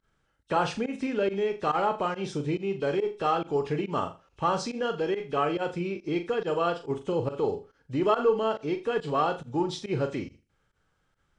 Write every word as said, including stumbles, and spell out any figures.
કાશ્મીરથી લઈને કાળા પાણી સુધીની દરેક કાલ કોઠડીમાં ફાંસીના દરેક ગાળિયાથી એક જ અવાજ ઉઠતો હતો, દિવાલોમાં એક જ વાત ગૂંજતી હતી.